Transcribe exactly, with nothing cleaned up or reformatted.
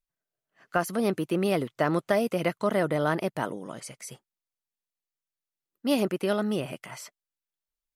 Kasvojen piti miellyttää, mutta ei tehdä koreudellaan epäluuloiseksi. Miehen piti olla miehekäs.